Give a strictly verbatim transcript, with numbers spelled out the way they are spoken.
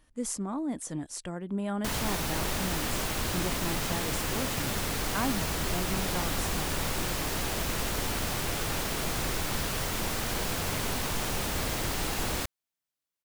This small incident started me on a chat about friends, and if my chat is fortunate, I have to beg my dog's help.